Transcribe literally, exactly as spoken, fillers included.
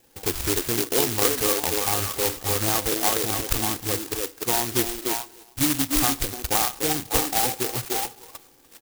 the history or merger of ourselves, and now they are going to become like the strongest unity content platform, but also